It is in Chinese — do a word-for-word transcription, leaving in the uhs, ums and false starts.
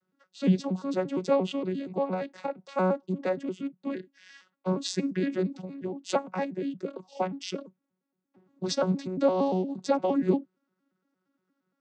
所以从和山丘教授的眼光来看，他应该就是对呃性别认同有障碍的一个患者。我想听到贾宝玉。